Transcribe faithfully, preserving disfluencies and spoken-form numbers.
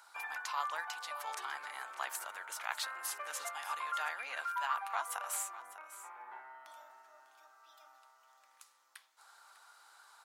with my toddler teaching full-time and life's other distractions. This is my audio diary of that process.